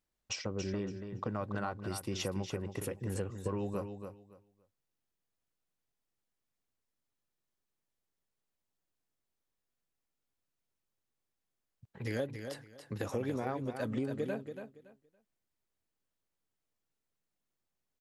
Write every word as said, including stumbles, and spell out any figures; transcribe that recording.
عشرة بالليل ممكن نقعد نلعب بلاي ستيشن، ممكن نتفق ننزل خروجه. بجد بتخرجي معاهم بتقابليهم كده؟